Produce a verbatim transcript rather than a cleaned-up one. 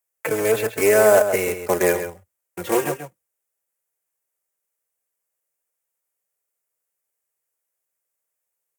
Primero sería eh, Toledo. ¿El suyo?